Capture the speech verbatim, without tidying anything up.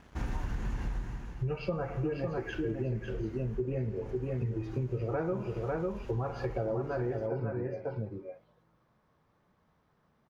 No son acciones excluyentes, pudiendo, pudiendo en distintos grados, grados tomarse cada una de, cada una de estas medidas.